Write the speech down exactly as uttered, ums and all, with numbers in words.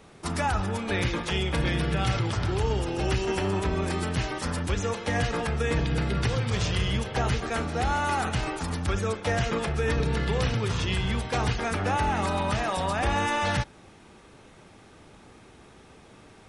Carro nem de enfeitar o boi, pois eu quero ver o boi mugir e o carro cantar. Pois eu quero ver o boi mugir e o carro cantar. Oh, é, oh, é.